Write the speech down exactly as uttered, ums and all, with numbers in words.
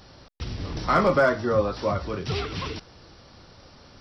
I'm a bad girl, that's why I put it.